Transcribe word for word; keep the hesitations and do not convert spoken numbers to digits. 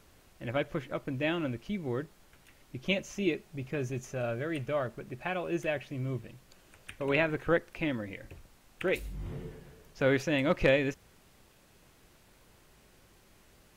And if I push up and down on the keyboard, you can't see it because it's uh, very dark, but the paddle is actually moving. But we have the correct camera here. Great. So you're saying, okay, this